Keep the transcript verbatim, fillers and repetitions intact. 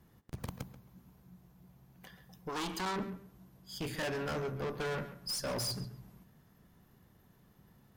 Later, he had another daughter, Celce.